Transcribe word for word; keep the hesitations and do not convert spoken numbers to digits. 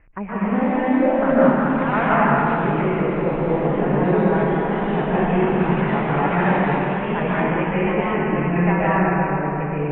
I have